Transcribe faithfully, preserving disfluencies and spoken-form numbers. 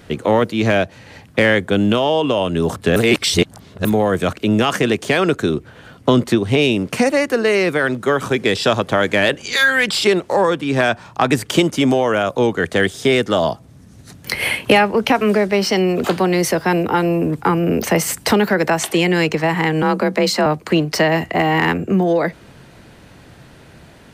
ag ordaithe ar go nálánuachta ag si a mórbheach I ngachile ceannachu an tú hain. Ced é de léamh ar an gcurchuige seochatarga an irid sin ordaithe agus cinnti móra ógart ar chéad lá. Ja, well, Captain Gurbation go bonúsach an an an sais tunnachar go das déanú ag go bheith ná Gurbation pointe um, mór.